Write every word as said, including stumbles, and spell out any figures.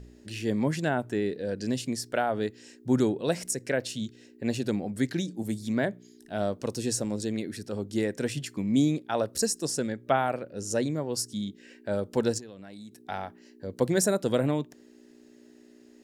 že možná ty dnešní zprávy budou lehce kratší, než je tomu obvyklý, uvidíme, protože samozřejmě už se toho děje trošičku míň, ale přesto se mi pár zajímavostí podařilo najít a pojďme se na to vrhnout.